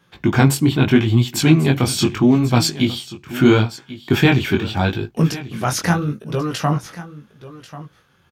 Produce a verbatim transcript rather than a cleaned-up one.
Du kannst mich natürlich nicht zwingen, etwas zu tun, was ich für gefährlich für dich halte. Und was kann Donald Trump